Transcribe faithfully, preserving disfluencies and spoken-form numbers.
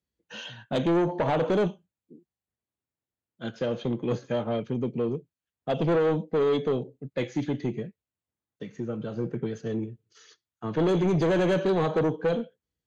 आके वो पहाड़ पे ना। अच्छा, ऑप्शन क्लोज है, हाँ फिर तो क्लोज है। हाँ तो फिर वो कोई तो टैक्सी फिर ठीक है, टैक्सी से आप जा सकते, कोई ऐसा नहीं है। हाँ फिर लोग, लेकिन जगह जगह पे वहां पे रुक कर